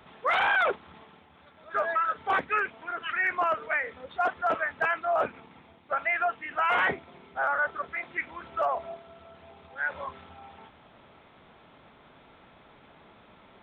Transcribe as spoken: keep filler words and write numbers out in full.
Woo! Los motherfuckers, puros primos, güey. Nosotros vendando sonidos y live para nuestro pinche gusto. Nuevo.